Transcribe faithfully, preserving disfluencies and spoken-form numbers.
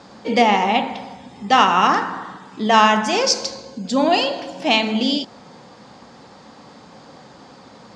that the largest joint family